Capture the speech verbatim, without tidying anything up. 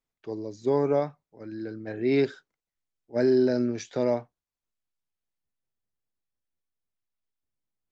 ولا الزهرة ولا المريخ ولا المشتري؟